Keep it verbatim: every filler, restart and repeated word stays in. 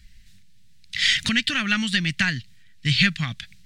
Con Héctor hablamos de metal, de hip hop,